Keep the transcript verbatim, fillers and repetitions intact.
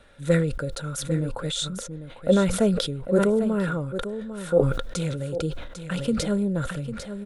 Very good, ask me no questions, and I thank you with all my heart, for, dear lady, I can tell you nothing.